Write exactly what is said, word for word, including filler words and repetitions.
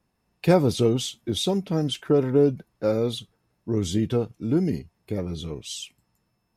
Cavazos is sometimes credited as Rosita Lumi Cavazos.